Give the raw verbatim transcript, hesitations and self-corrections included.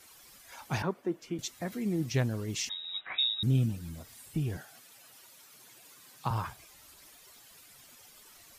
I hope they teach every new generation the meaning of fear. I